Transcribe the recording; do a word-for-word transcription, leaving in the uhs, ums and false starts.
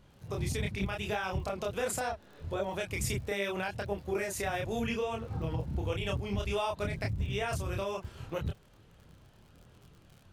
Condiciones climáticas un tanto adversas, podemos ver que existe una alta concurrencia de público, los puconinos muy motivados con esta actividad, sobre todo nuestros